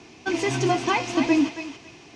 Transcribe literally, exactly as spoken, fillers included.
System of pipes that bring